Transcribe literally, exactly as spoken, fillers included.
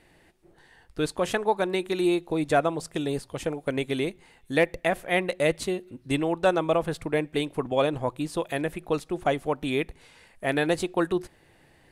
तो इस क्वेश्चन को करने के लिए कोई ज़्यादा मुश्किल नहीं। इस क्वेश्चन को करने के लिए late F and H denote the number of student playing football and hockey, so N F equals to five forty eight and N H equal to